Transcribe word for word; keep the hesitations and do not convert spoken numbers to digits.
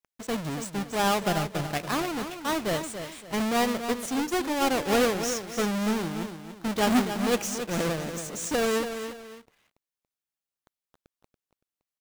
I do sleep well, but I think like, I want to try this. And then it seems like a lot of oils for me who doesn't mix oils. So